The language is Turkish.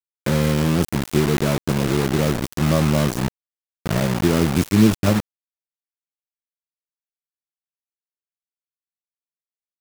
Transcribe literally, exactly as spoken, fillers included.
Ee, nasıl bir şeyle geldim oraya, biraz düşünmem lazım. Yani biraz düşünürsem